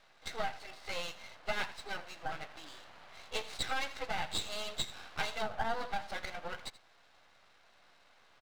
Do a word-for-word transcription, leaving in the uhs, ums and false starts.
to us and say, that's where we want to be. It's time for that change. I know all of us are going to work